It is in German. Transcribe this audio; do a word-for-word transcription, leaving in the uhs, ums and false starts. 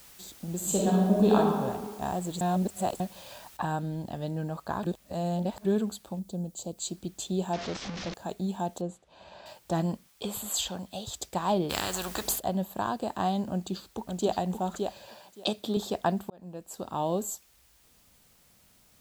ein bisschen nach Google anhören. Ja, also das heißt, ähm, wenn du noch gar äh, Berührungspunkte mit ChatGPT hattest, mit der K I hattest, dann ist es schon echt geil. Ja? Also du gibst eine Frage ein und die spuckt dir einfach dir etliche Antworten dazu aus.